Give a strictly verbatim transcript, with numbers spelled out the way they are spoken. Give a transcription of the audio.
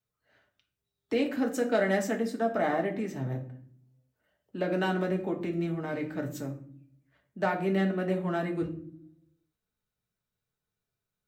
ते खर्च करण्यासाठी सुद्धा प्रायोरिटीज हव्यात. लग्नांमध्ये कोटींनी होणारे खर्च, दागिन्यांमध्ये होणारी गुंत